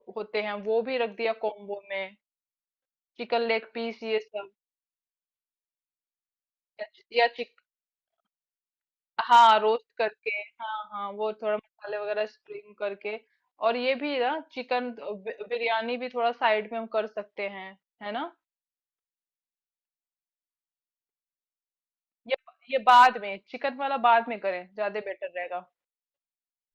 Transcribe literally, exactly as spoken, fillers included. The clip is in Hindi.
होते हैं वो भी रख दिया कॉम्बो में। चिकन लेग पीस ये सब। या, या चिक हाँ रोस्ट करके। हाँ हाँ वो थोड़ा मसाले वगैरह स्प्रिंग करके। और ये भी ना चिकन बिरयानी भी थोड़ा साइड में हम कर सकते हैं, है ना। ये ये बाद में चिकन वाला बाद में करें ज्यादा बेटर रहेगा।